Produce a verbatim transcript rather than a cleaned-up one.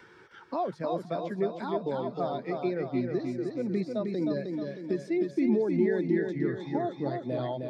Oh, tell oh, us about tell your us new album, album uh, uh, interview. This is going to be something that it seems to be more near and dear to your heart right now.